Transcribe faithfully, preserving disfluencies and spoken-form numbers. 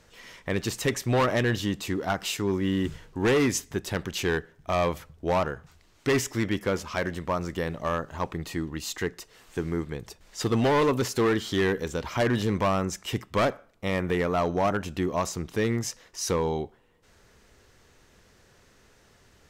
And it just takes more energy to actually raise the temperature of water. Basically because hydrogen bonds again are helping to restrict the movement. So the moral of the story here is that hydrogen bonds kick butt and they allow water to do awesome things. So